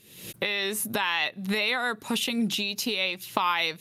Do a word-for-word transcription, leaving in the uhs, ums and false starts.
is that they are pushing G T A five